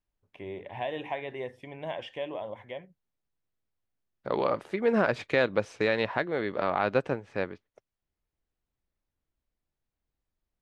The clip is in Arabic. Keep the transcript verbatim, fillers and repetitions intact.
اوكي، هل الحاجة ديت في منها اشكال واحجام؟ هو في منها اشكال، بس يعني حجم بيبقى عادة ثابت.